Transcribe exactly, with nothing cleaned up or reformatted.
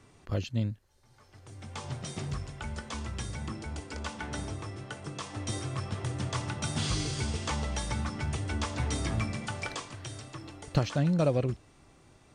Pažnin. Taşlayın karavarı